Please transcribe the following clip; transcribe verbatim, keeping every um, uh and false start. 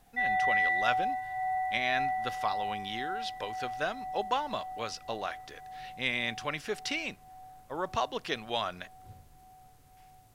in twenty eleven. And the following years, both of them, Obama was elected. In twenty fifteen, a Republican won